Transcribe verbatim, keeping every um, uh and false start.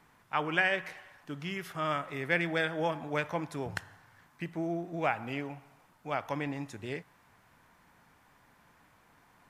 I would like to give uh, a very well, warm welcome to people who are new, who are coming in today.